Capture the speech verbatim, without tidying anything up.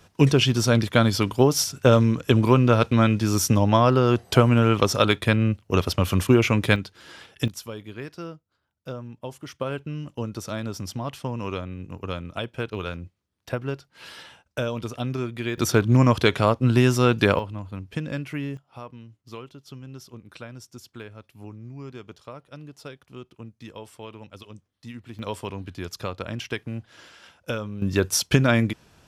Unterschied ist eigentlich gar nicht so groß. Ähm, im Grunde hat man dieses normale Terminal, was alle kennen oder was man von früher schon kennt, in zwei Geräte ähm, aufgespalten. Und das eine ist ein Smartphone oder ein, oder ein iPad oder ein Tablet. Äh, und das andere Gerät ist halt nur noch der Kartenleser, der auch noch einen Pin-Entry haben sollte zumindest und ein kleines Display hat, wo nur der Betrag angezeigt wird und die Aufforderung, also und die üblichen Aufforderungen, bitte jetzt Karte einstecken, ähm, jetzt Pin eingeben